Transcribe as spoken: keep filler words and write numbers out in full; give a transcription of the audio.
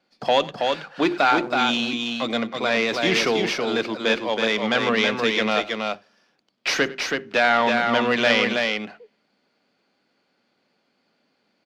pod. pod. With that, With that we, we are going to play, as usual, as usual, a little a bit little of a of memory, a memory and take on a trip, trip down, down memory lane. lane.